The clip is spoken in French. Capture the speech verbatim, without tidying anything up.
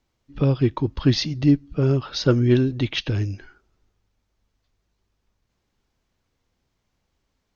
Par et coprésidé par Samuel Dickstein.